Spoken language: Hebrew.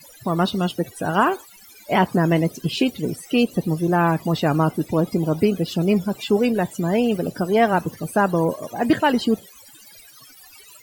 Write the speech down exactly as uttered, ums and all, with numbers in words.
ממש ממש בקצרה. את מאמנת אישית ועסקית, את מובילה, כמו שאמרתי, פרויקטים רבים ושונים הקשורים לעצמאים ולקריירה, בכנסה, בכלל אישיות